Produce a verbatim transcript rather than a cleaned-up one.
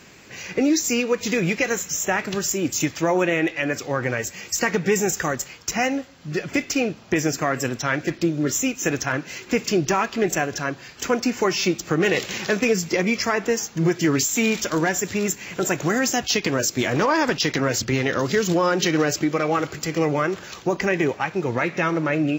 And you see what you do. You get a stack of receipts, you throw it in, and it's organized. Stack of business cards, ten, fifteen business cards at a time, fifteen receipts at a time, fifteen documents at a time, twenty-four sheets per minute. And the thing is, have you tried this with your receipts or recipes? And it's like, where is that chicken recipe? I know I have a chicken recipe in here. Oh, here's one chicken recipe, but I want a particular one. What can I do? I can go right down to my neat